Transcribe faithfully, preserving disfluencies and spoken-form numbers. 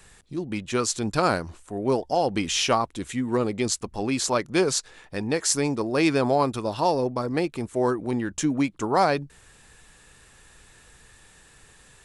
You'll be just in time, for we'll all be shocked if you run against the police like this, and next thing to lay them on to the hollow by making for it when you're too weak to ride.